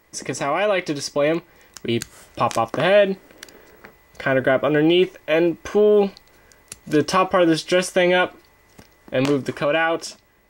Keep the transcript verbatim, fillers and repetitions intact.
Because how I like to display them, we pop off the head, kind of grab underneath, and pull the top part of this dress thing up, and move the coat out,